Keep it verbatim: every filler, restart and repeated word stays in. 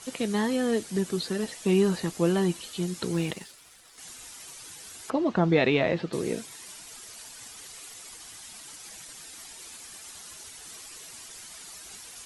que nadie de, de tus seres queridos se acuerda de quién tú eres. ¿Cómo cambiaría eso tu vida?